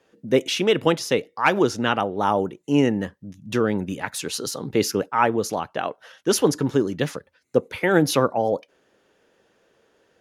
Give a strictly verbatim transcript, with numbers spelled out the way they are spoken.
they, she made a point to say, I was not allowed in during the exorcism. Basically, I was locked out. This one's completely different. The parents are all